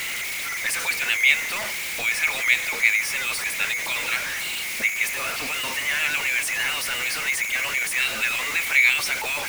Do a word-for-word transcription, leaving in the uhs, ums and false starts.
ese cuestionamiento o ese argumento que dicen los que están en contra de que este vato pues, no tenía la universidad, o sea, no hizo ni siquiera la universidad, ¿de dónde fregado sacó